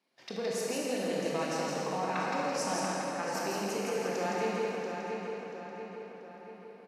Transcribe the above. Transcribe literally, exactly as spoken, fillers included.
To put a speed limiting device on the car after the sun has speeding tickets for driving